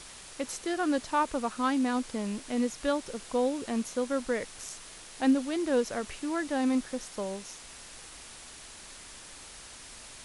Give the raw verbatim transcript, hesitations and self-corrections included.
It stood on the top of a high mountain and is built of gold and silver bricks, and the windows are pure diamond crystals.